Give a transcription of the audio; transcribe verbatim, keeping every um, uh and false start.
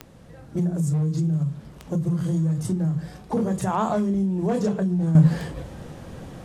من أزواجنا وذرياتنا قرة أعين واجعلنا